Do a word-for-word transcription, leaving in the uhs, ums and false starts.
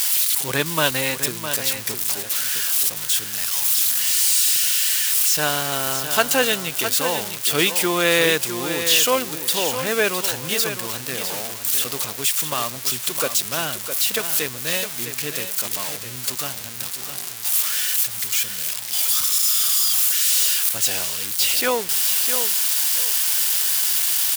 오랜만에 들으니까 정겹고 너무 좋네요. 자, 판타전님께서 저희 교회도 칠월부터 해외로 단기 전도한대요. 저도 가고 싶은 마음은 굴뚝 같지만 체력 때문에 민폐될까봐 엄두가 안 난다고 남겨주셨네요. 맞아요. 이 체력, 체력